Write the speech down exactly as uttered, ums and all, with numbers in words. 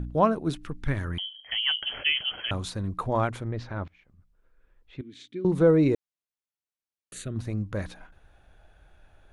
While it was preparing, house and inquired for Miss Havisham. She was still very ill. Something better.